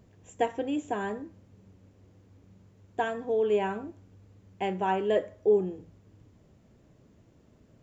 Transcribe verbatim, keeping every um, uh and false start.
Stefanie Sun Tan Howe Liang and Violet Oon